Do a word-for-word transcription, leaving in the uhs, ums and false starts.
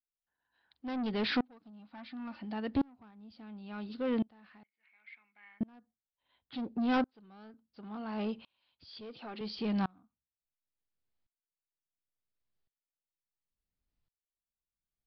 那你的生活肯定发生了很大的变化。你想，你要一个人带孩子，还要上班，那这你要怎么怎么来协调这些呢？